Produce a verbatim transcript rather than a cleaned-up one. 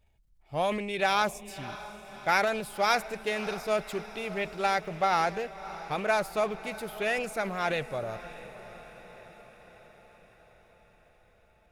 हम निराश छी कारण स्वास्थ्य केन्द्रसँ छुट्टी भेटलाक बाद हमरा सब किछु स्वयं सम्हारय पड़त।